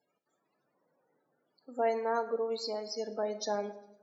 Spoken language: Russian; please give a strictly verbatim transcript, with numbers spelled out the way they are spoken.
война грузия азербайджан